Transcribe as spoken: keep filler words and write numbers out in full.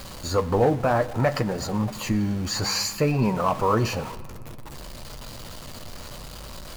is a blowback mechanism to sustain operation.